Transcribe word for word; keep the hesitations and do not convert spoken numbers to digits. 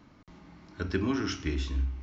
а ты можешь песню